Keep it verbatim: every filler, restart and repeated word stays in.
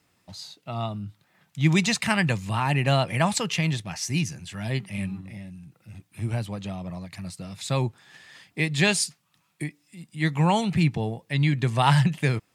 Um, you we just kind of divide it up. It also changes by seasons, right? And mm. and who has what job and all that kind of stuff. So it just it, you're grown people and you divide the